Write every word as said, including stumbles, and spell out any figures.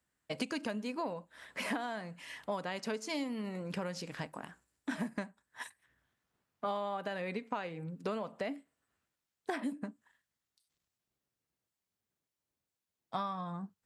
네, 뒤끝 견디고 그냥 어 나의 절친 결혼식에 갈 거야. 어 나는 의리파임. 너는 어때? 어.